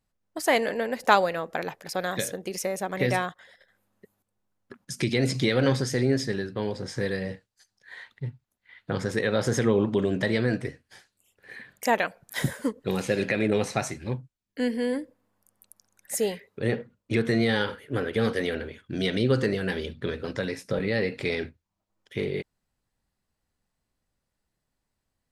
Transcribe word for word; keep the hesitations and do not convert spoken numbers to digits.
No sé, no, no, no está bueno para las personas Claro, sentirse de esa que es, manera. es que ya ni siquiera vamos a hacer ínsules, vamos a hacer, eh, vamos a hacer, vamos a hacerlo vol- voluntariamente, Claro. como hacer el camino más fácil, ¿no? Ujú. Sí. Eh, yo tenía, bueno, yo no tenía un amigo, mi amigo tenía un amigo que me contó la historia de que